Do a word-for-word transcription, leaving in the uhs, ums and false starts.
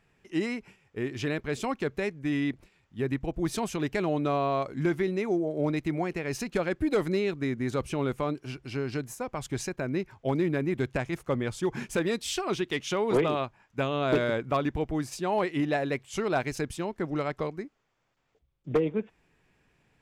Et, et j'ai l'impression qu'il y a peut-être des... Il y a des propositions sur lesquelles on a levé le nez ou on était moins intéressé, qui auraient pu devenir des, des options le fun. Je, je, je dis ça parce que cette année, on est une année de tarifs commerciaux. Ça vient-tu changer quelque chose oui. dans, dans, euh, dans les propositions et la lecture, la réception que vous leur accordez? Ben écoute,